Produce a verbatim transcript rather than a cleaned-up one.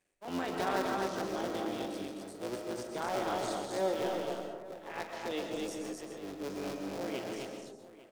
Oh my god, this reminded me of you. There was this guy in Australia that actually existed in the Memorial.